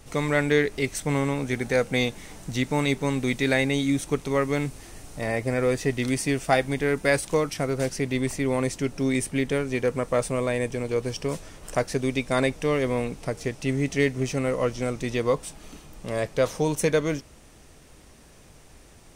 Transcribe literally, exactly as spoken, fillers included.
কম ব্র্যান্ডের এক্সপন অনু, যেটিতে আপনি জিপন ইপন দুইটি লাইনেই ইউজ করতে পারবেন। এখানে রয়েছে ডিবিসির ফাইভ মিটারের প্যাস কর্ড, সাথে থাকছে ডিবিসির one is to two splitter, যেটা আপনার পার্সোনাল লাইনের জন্য যথেষ্ট। থাকছে দুইটি কানেক্টর এবং থাকছে TV trade ভিশনের original TJ box. একটা ফুল সেট আপের